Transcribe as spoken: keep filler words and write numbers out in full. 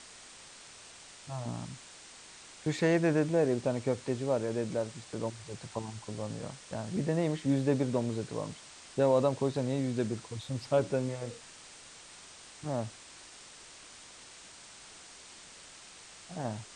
Ha. Şu şeyi de dediler ya, bir tane köfteci var ya, dediler işte domuz eti falan kullanıyor. Yani bir de neymiş? Yüzde bir domuz eti varmış. Ya o adam koysa niye yüzde bir koysun zaten yani. Ha. Ha.